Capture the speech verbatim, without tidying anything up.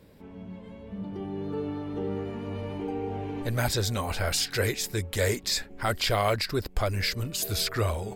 It matters not how strait the gate, how charged with punishments the scroll,